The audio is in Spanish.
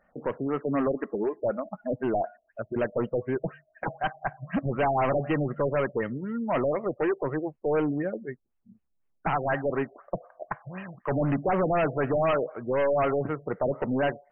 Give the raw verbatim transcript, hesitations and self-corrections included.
El cocido es un olor que te gusta, ¿no? La, así la col cocido. O sea, habrá quienes cosa de que, mmm, olor de pollo cocido todo el día. De... Ah, qué rico. Como en mi casa, ¿no? Pues yo, yo a veces preparo comida